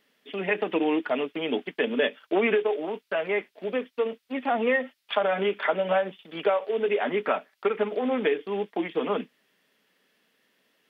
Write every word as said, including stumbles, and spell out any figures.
해서 들어올 가능성이 높기 때문에 오히려 더 오후장에 고백성 이상의 탈환이 가능한 시기가 오늘이 아닐까. 그렇다면 오늘 매수 포지션은